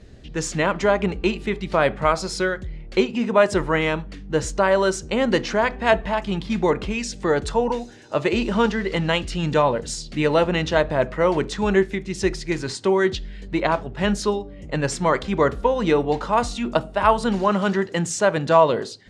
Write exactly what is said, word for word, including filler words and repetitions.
The Snapdragon eight fifty-five processor, eight gigabytes of RAM, the stylus, and the trackpad packing keyboard case for a total of eight hundred nineteen dollars. The eleven inch iPad Pro with two hundred fifty-six gigs of storage, the Apple Pencil, and the Smart Keyboard Folio will cost you one thousand one hundred seven dollars.